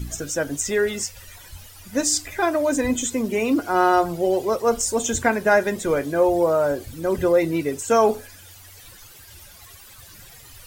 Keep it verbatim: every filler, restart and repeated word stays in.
best of seven series. This kind of was an interesting game. Um, well, let, let's let's just kind of dive into it. No uh, no delay needed. So